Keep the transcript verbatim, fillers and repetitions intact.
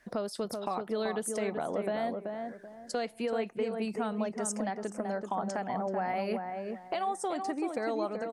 post what's post popular, what's popular to stay to relevant. Stay relevant. So I feel so like I feel they've like become like disconnected, like disconnected from their content, their content in a way. way. And also, and like, to, also be fair, to be a lot fair, of the